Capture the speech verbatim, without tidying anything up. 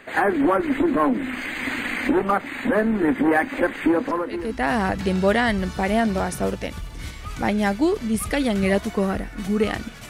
as was his own. We must then, if we accept the authority... Eta denboran parean doaz aurten. Baina gu Bizkaian geratuko gara, gurean.